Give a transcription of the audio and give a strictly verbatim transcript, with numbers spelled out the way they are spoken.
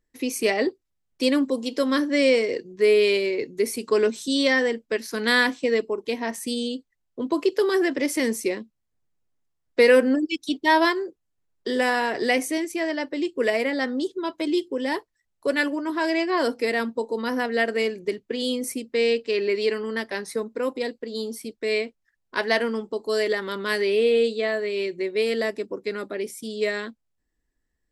artificial tiene un poquito más de, de, de psicología del personaje, de por qué es así, un poquito más de presencia, pero no le quitaban la, la esencia de la película, era la misma película con algunos agregados, que era un poco más de hablar del, del príncipe, que le dieron una canción propia al príncipe, hablaron un poco de la mamá de ella, de, de Bella, que por qué no aparecía.